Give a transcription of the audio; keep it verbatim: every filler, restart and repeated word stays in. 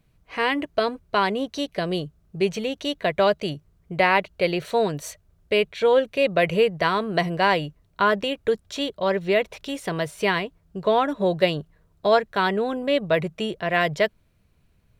handpump पानी की कमी, बिजली की कटौती, डैड टेलीफ़ोन्स, पेट्रोल के बढ़े दाम महंगाई, आदि टुच्ची और व्यर्थ की समस्याएं, गौण हो गईं, और कानून में बढ़ती अराजक